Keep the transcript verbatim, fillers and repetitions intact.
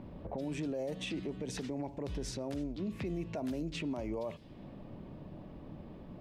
Com o Gillette eu percebi uma proteção infinitamente maior.